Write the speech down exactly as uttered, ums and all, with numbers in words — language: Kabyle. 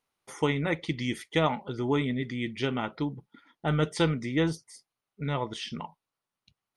Ɣef wayen akk i d-yefka d wayen i d-yeǧǧa Maɛtub, ama d tamedyazt neɣ d ccna.